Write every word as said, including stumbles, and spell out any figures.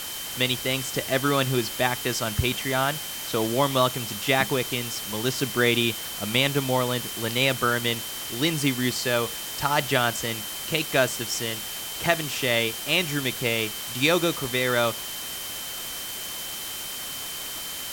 Many thanks to everyone who has backed us on Patreon. So a warm welcome to Jack Wickens, Melissa Brady, Amanda Moreland, Linnea Berman, Lindsay Russo, Todd Johnson, Kate Gustafson, Kevin Shea, Andrew McKay, Diogo Cravero,